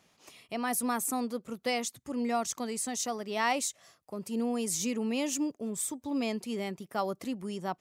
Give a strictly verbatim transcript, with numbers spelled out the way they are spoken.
É mais uma ação de protesto por melhores condições salariais. Continuam a exigir o mesmo, um suplemento idêntico ao atribuído à